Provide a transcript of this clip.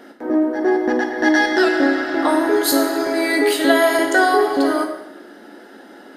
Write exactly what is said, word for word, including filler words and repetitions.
Omzum yükle doldu.